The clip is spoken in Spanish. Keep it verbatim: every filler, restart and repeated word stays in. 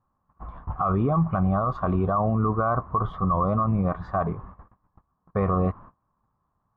Habían planeado salir a un lugar por su noveno aniversario, pero